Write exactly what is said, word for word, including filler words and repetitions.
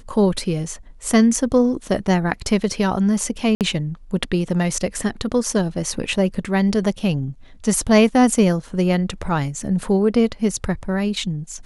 Courtiers, sensible that their activity on this occasion would be the most acceptable service which they could render the king, displayed their zeal for the enterprise and forwarded his preparations.